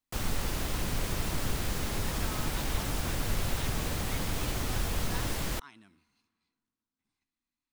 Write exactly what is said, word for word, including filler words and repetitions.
einem.